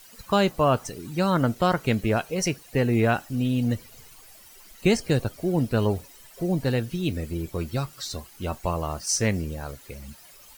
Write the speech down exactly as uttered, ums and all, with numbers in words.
kaipaat Jaanan tarkempia esittelyjä, niin keskeytä kuuntelu, kuuntele viime viikon jakso ja palaa sen jälkeen.